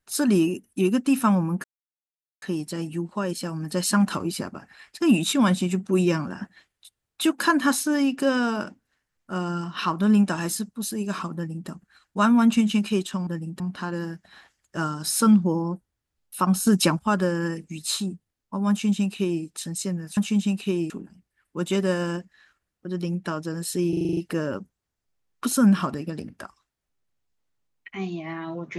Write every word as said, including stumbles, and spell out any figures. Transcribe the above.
这里有一个地方我们可以再优化一下，我们再商讨一下吧。这个语气完全就不一样了，就看他是一个呃好的领导还是不是一个好的领导，完完全全可以从的领导他的呃生活方式、讲话的语气，完完全全可以呈现的，完全全可以出来。我觉得我的领导真的是一个不是很好的一个领导。哎呀，我觉得。